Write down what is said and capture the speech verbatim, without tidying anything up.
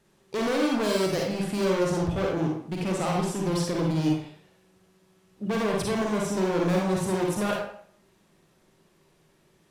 in any way that you feel is important, because obviously there's going to be, whether it's women listening or men listening, it's not